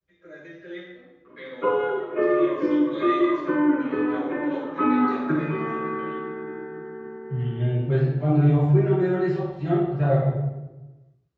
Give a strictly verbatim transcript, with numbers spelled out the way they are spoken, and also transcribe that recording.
Detrás del teléfono, pero eh, sí puedes eh, auto engancharte desde el escritorio. Mm, pues cuando dijo fui no me dieron esa opción, o sea,